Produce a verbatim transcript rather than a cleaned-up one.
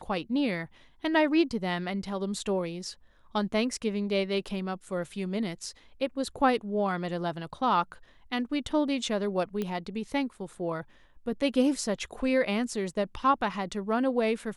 quite near, and I read to them and tell them stories. On Thanksgiving Day they came up for a few minutes. It was quite warm at eleven o'clock, and we told each other what we had to be thankful for, but they gave such queer answers that Papa had to run away for